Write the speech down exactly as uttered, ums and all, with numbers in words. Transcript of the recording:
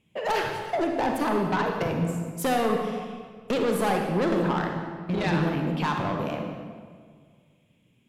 Like, that's how we buy things. So it was like really hard in yeah. winning the Capital game.